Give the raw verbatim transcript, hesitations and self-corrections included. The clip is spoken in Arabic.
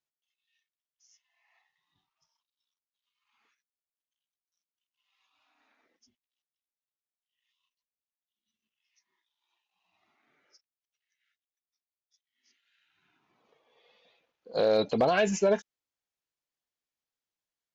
آه، طب انا عايز اسالك